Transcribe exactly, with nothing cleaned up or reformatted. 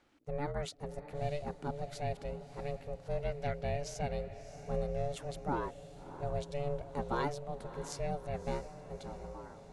The members of the Committee of Public Safety, having concluded their day's sitting when the news was brought, it was deemed advisable to conceal the event until tomorrow.